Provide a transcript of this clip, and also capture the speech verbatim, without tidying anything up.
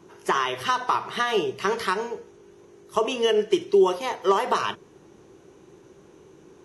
จ่ายค่าปรับให้ทั้งๆเขามีเงินติดตัวแค่ร้อยบาท